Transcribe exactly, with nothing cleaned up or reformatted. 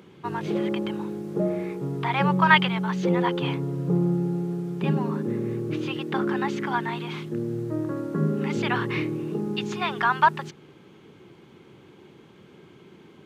まま続けても誰も来なければ死ぬだけ。でも不思議と悲しくはないです。むしろいちねん頑張った